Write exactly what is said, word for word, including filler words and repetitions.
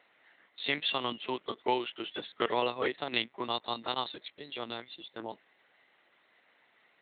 Simpson on suutnud kohustustest kõrvale hoida ning kuna ta on tänaseks pensionär, siis tema